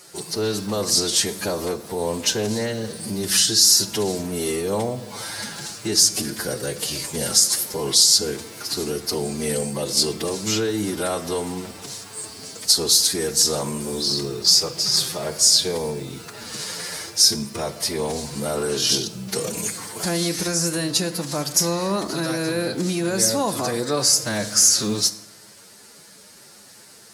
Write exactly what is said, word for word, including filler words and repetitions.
To jest bardzo ciekawe połączenie. Nie wszyscy to umieją. Jest kilka takich miast w Polsce, które to umieją bardzo dobrze i Radom, co stwierdzam z satysfakcją i sympatią, należy do nich. Panie prezydencie, to bardzo to tak, e, miłe ja słowa. Tutaj rosnę jak